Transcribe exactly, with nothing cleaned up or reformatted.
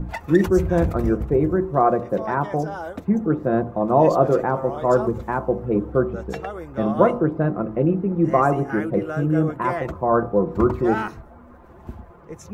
three percent on your favorite products at Apple, two percent on all other Apple Card with Apple Pay purchases, and one percent on anything you buy with your titanium Apple Card or virtual